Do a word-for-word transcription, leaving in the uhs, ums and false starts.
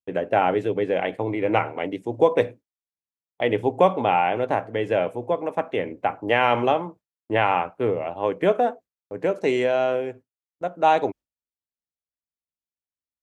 Thì đại trà ví dụ bây giờ anh không đi Đà Nẵng mà anh đi Phú Quốc đi, anh đi Phú Quốc mà em nói thật bây giờ Phú Quốc nó phát triển tạp nham lắm, nhà cửa hồi trước á, hồi trước thì uh, đất đai cũng